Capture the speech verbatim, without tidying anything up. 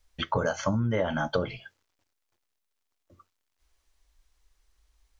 El corazón de Anatolia.